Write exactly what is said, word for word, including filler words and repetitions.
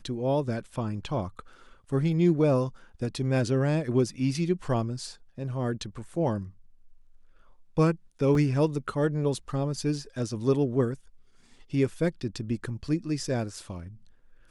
to all that fine talk, for he knew well that to Mazarin it was easy to promise and hard to perform. But though he held the cardinal's promises as of little worth, he affected to be completely satisfied,